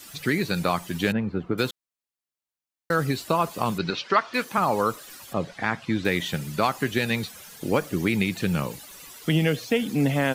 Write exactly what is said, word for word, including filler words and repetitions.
and Doctor Jennings is with us to share his thoughts on the destructive power of accusation. Doctor Jennings, what do we need to know? Well, you know, Satan has